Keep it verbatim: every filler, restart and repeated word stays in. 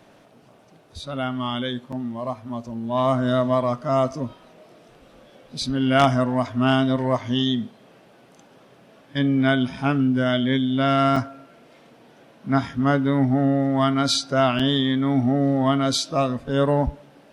السلام عليكم ورحمة الله وبركاته. بسم الله الرحمن الرحيم. إن الحمد لله نحمده ونستعينه ونستغفره